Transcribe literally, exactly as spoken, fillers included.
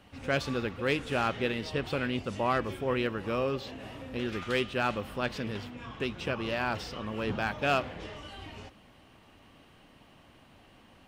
Treston does a great job getting his hips underneath the bar before he ever goes. And he does a great job of flexing his big chubby ass on the way back up.